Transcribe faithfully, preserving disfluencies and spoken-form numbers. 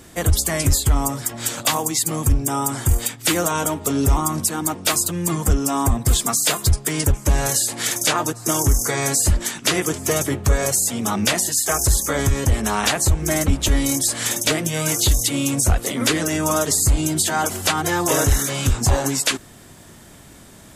End up staying strong, always moving on. Feel I don't belong, tell my thoughts to move along. Push myself to be the best, die with no regrets. Live with every breath, see my message start to spread. And I had so many dreams, then you hit your teens. Life ain't really what it seems, try to find out what it means. Always do